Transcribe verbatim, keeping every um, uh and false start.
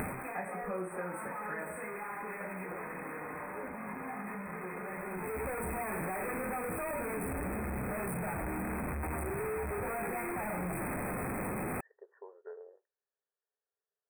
I suppose so, said Chris.